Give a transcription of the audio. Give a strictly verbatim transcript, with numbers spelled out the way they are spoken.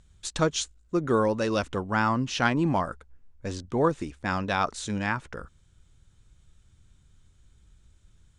touched the girl, they left a round, shiny mark, as Dorothy found out soon after.